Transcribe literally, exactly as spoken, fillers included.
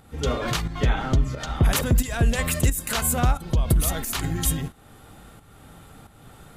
Also Dialekt ist krasser. Du sagst easy.